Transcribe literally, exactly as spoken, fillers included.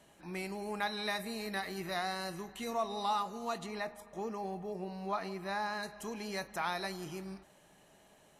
المؤمنون الذين إذا ذكر الله وجلت قلوبهم وإذا تليت عليهم